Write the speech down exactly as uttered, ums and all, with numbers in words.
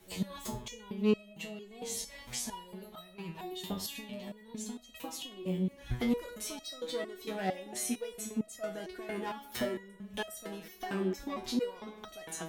And I thought, you know, I really enjoy this, so I reapproached fostering, and then I started fostering again. And you've got two children of your own, so you waited until they'd grown up, and that's when you found, well, do you know what, I'd like to have